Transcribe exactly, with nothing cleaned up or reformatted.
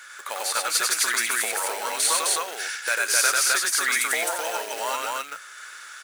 Call seven six three, four oh one, S O L D. That is seven six three, four oh one,